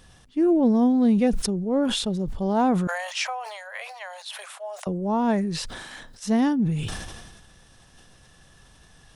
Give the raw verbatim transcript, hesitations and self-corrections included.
You will only get the worst of the palaver and showing your ignorance before the wise Zambi.